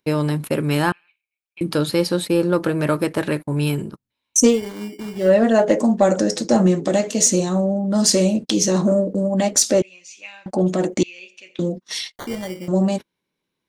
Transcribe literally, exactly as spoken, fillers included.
de una enfermedad. Entonces, eso sí es lo primero que te recomiendo. Sí, y y yo de verdad te comparto esto también para que sea un, no sé, quizás un- una experiencia compartida y que tú en algún momento